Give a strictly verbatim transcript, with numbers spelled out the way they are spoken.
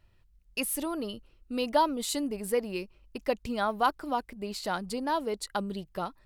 ਇਸਰੋ ਨੇ ਮੇਗਾ ਮਿਸ਼ਨ ਦੇ ਜ਼ਰੀਏ ਇਕੱਠੀਆਂ ਵੱਖ ਵੱਖ ਦੇਸ਼ਾਂ ਜਿਨ੍ਹਾਂ ਵਿੱਚ ਅਮਰੀਕਾ,